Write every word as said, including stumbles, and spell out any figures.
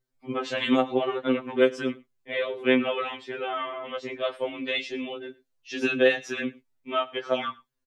בשנים האחרונות אנחנו בעצם עוברים לעולם של מה שנקרא Foundation Model, שזה בעצם מהפכה